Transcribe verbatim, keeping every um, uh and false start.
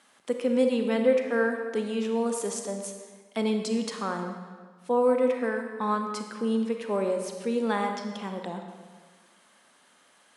The committee rendered her the usual assistance, and in due time forwarded her on to Queen Victoria's free land in Canada.